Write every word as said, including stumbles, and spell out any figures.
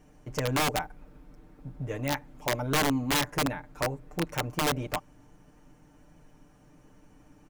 เจอลูกอ่ะเดี๋ยวนี้พอมันเริ่มมากขึ้นอ่ะเขาพูดคำที่ไม่ดีต่อ